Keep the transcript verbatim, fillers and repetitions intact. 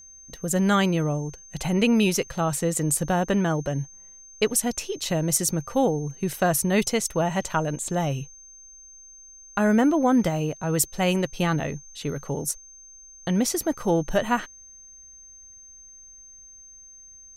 was a nine-year-old attending music classes in suburban Melbourne. It was her teacher, Missus McCall, who first noticed where her talents lay. "I remember one day I was playing the piano," she recalls, "and Missus McCall put her